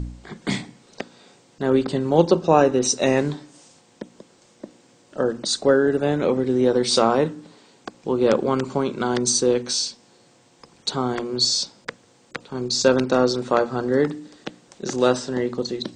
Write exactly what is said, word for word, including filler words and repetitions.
Now we can multiply this n, or square root of n, over to the other side. We'll get one point nine six times times seven thousand five hundred is less than or equal to